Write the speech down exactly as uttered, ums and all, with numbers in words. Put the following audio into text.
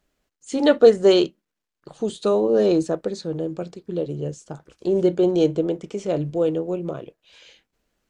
Sino pues de justo de esa persona en particular y ya está, independientemente que sea el bueno o el malo.